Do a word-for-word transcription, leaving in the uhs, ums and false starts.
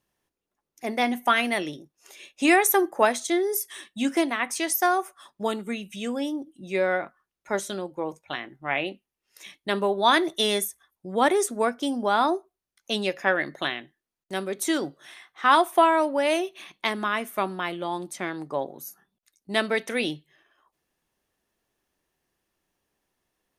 And then finally, here are some questions you can ask yourself when reviewing your personal growth plan, right? Number one is, what is working well in your current plan? Number two, how far away am I from my long term goals? Number three,